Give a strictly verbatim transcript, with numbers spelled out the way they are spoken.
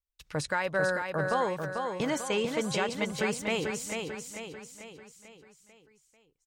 prescriber, prescriber or, both, or both in a safe in and judgment-free space. space.